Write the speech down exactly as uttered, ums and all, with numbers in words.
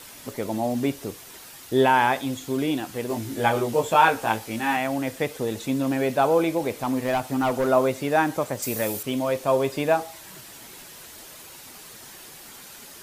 porque como hemos visto, la insulina, perdón, la glucosa alta al final es un efecto del síndrome metabólico que está muy relacionado con la obesidad. Entonces, si reducimos esta obesidad,